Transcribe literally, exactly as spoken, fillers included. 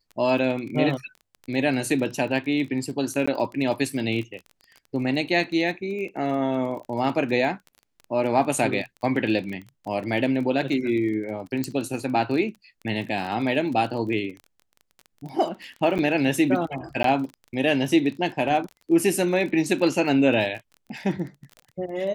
और अ, मेरे हाँ। मेरा नसीब अच्छा था कि प्रिंसिपल सर अपनी ऑफिस में नहीं थे। तो मैंने क्या किया कि अ, वहाँ पर गया और वापस आ गया हम्म। कंप्यूटर लैब में। और मैडम ने बोला कि अच्छा। प्रिंसिपल सर से बात हुई। मैंने कहा हाँ मैडम, बात हो गई। और मेरा नसीब इतना अच्छा। खराब, मेरा नसीब इतना खराब, उसी समय प्रिंसिपल सर अंदर आया। है।